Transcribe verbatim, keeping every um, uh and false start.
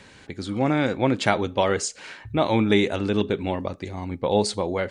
because we want to want to chat with Boris not only a little bit more about the army, but also about where